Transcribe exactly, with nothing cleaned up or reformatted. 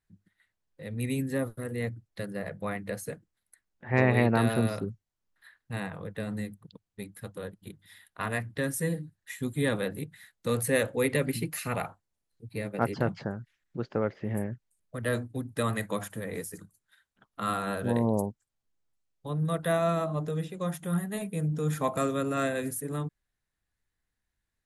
এ, Mirinja valley একটা point আছে। তো হ্যাঁ হ্যাঁ, ওইটা, নাম শুনছি। হ্যাঁ ওইটা অনেক বিখ্যাত আর কি। আর একটা আছে সুকিয়া ভ্যালি। তো হচ্ছে ওইটা বেশি খারাপ, সুকিয়া আচ্ছা ভ্যালিটা। আচ্ছা, বুঝতে পারছি, হ্যাঁ। ওটা উঠতে অনেক কষ্ট হয়ে গেছিল। আর ও, অন্যটা অত বেশি কষ্ট হয় নাই, কিন্তু সকালবেলা গেছিলাম।